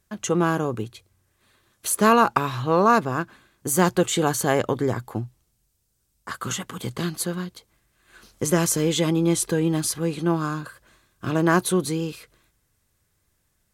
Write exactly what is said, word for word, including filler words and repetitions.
Čo má robiť? Vstala a hlava zatočila sa jej od ľaku. Akože bude tancovať? Zdá sa jej, že ani nestojí na svojich nohách, ale na cudzích.